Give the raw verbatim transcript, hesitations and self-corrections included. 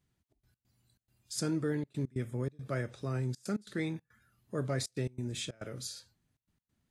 Sunburn can be avoided by applying sunscreen or by staying in the shadows.